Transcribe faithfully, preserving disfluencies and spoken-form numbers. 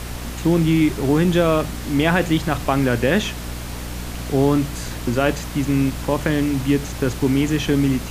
flohen die Rohingya mehrheitlich nach Bangladesch und seit diesen Vorfällen wird das burmesische Militär